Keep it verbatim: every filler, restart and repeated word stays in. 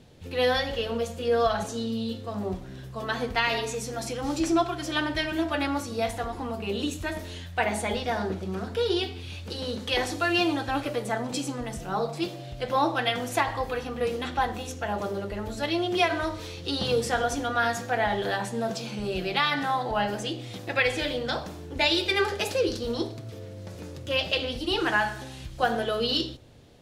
Creo de que un vestido así como con más detalles, eso nos sirve muchísimo porque solamente nos lo ponemos y ya estamos como que listas para salir a donde tengamos que ir y queda súper bien y no tenemos que pensar muchísimo en nuestro outfit. Le podemos poner un saco, por ejemplo, y unas panties para cuando lo queremos usar en invierno y usarlo así nomás para las noches de verano o algo así. Me pareció lindo. De ahí tenemos este bikini, que el bikini en verdad cuando lo vi